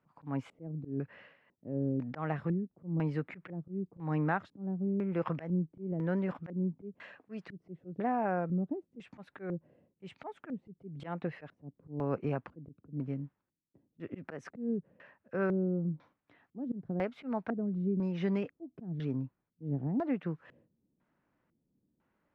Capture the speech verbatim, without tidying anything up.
comment ils servent de, euh, dans la rue, comment ils occupent la rue, comment ils marchent dans la rue, l'urbanité, la non-urbanité. Oui, toutes ces choses-là euh, me restent et je pense que, et je pense que c'était bien de faire ça pour, euh, et après d'être comédienne. Je- parce que euh, moi, je ne travaille absolument pas dans le génie. Je n'ai aucun génie. J'ai rien du tout.